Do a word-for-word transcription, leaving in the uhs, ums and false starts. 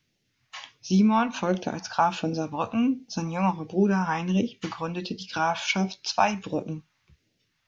Simon folgte als Graf von Saarbrücken, sein jüngerer Bruder Heinrich begründete die Grafschaft Zweibrücken.